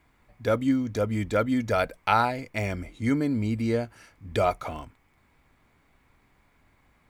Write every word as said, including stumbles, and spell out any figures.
w w w dot i am human media dot com.